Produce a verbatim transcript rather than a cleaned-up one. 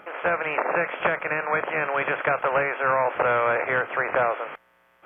seventy-six checking in with you, and we just got the laser also uh, here at three thousand.